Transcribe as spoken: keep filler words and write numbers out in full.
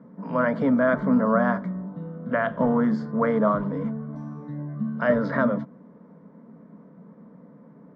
When I came back from Iraq, that always weighed on me. I was having